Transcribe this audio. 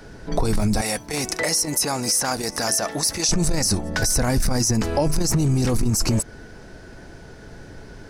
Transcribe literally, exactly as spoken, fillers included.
koji vam daje pet esencijalnih savjeta za uspješnu vezu s Raiffeisen obveznim mirovinskim